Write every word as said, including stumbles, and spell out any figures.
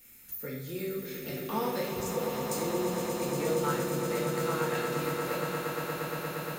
For you and all that He's going to do in your life,